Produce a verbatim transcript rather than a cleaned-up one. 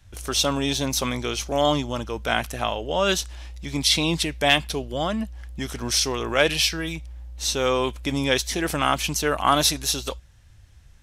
If for some reason something goes wrong, you want to go back to how it was, you can change it back to one. You could restore the registry. So giving you guys two different options there. Honestly, this is the